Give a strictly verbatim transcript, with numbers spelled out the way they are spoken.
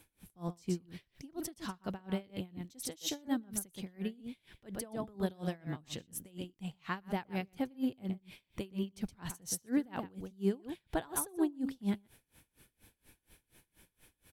to be able to talk about it and just assure them of security, but don't belittle their emotions. They they have that reactivity and they need to process through that with you, but also when you can't